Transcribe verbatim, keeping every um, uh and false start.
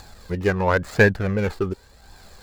The general had said to the minister that